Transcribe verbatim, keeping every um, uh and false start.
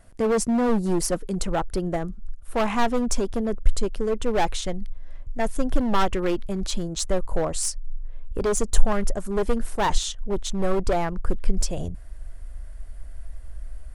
There was no use of interrupting them, for having taken a particular direction, nothing can moderate and change their course. It is a torrent of living flesh which no dam could contain.